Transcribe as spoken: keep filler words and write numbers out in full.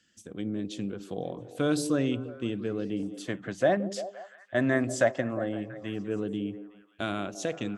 that we mentioned before. Firstly, the ability to present, and then secondly, the ability, uh, second,